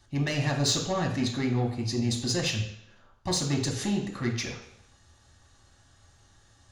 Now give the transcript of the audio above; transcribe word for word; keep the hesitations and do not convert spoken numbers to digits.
He may have a supply of these green orchids in his possession, possibly to feed the creature.